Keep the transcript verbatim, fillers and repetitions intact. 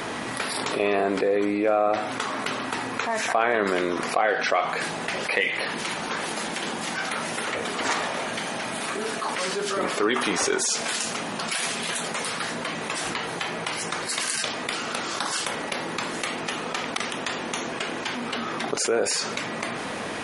and a uh, fireman fire truck cake. In three pieces. What's this?